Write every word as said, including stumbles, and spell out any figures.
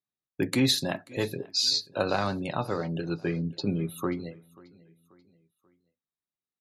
The gooseneck pivots, allowing the other end of the boom to move freely.